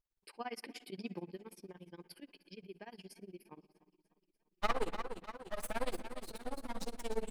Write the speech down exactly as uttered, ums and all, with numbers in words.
Toi, est-ce que tu te dis, bon, demain, s'il m'arrive un truc, j'ai des bases, je sais me défendre. Ah oui, ah oui, ah oui, ça oui, ça oui, quand j'étais au